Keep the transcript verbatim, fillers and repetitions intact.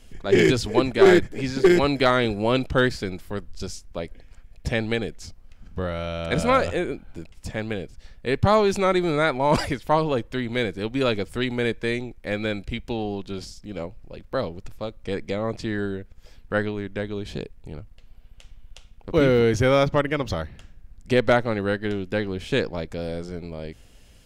Like he's just one guy. He's just one guy and one person for just like ten minutes, bruh. And it's not it, ten minutes. It probably is not even that long. It's probably like three minutes. It'll be like a three minute thing, and then people just you know like, bro, what the fuck? Get get onto your regular regular shit, you know. But wait, wait, wait, say the last part again. I'm sorry. Get back on your regular regular shit, like uh, as in like